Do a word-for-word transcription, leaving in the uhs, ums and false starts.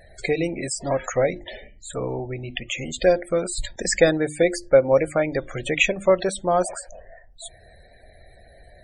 Scaling is not right, so we need to change that first. This can be fixed by modifying the projection for this mask.